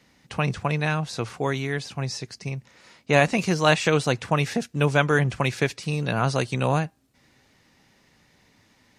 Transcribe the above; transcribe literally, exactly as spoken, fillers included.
twenty twenty now, so four years, twenty sixteen. Yeah, I think his last show was like November in twenty fifteen, and I was like, you know what?